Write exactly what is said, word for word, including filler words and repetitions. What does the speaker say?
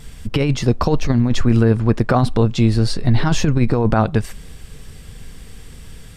gauge the culture in which we live with the gospel of Jesus, and how should we go about defending